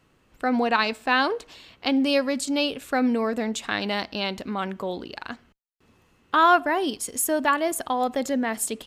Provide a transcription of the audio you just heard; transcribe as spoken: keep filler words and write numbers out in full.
from what I've found, and they originate from northern China and Mongolia. All right, so that is all the domestic